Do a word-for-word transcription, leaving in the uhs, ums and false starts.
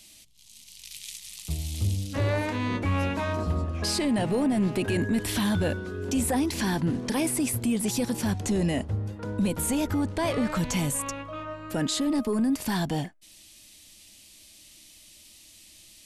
Schöner Wohnen beginnt mit Farbe. Designfarben, dreißig stilsichere Farbtöne. Mit sehr gut bei Ökotest. Von Schöner Wohnen Farbe.